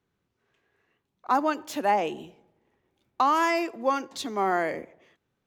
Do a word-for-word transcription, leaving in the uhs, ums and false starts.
I want today. I want tomorrow.